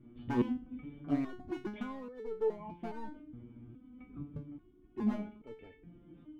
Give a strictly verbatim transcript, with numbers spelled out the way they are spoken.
Uh, did the power ever go off on it? Okay.